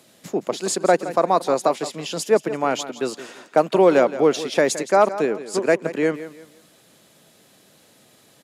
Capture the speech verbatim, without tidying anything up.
Фу, пошли собирать информацию, оставшись в меньшинстве, понимая, что без контроля большей части карты сыграть на приеме